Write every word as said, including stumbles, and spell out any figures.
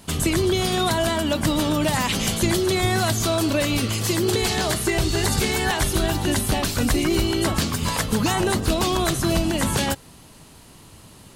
Sin miedo a la locura, sin miedo a sonreír, sin miedo sientes que la suerte está contigo, jugando con sueños.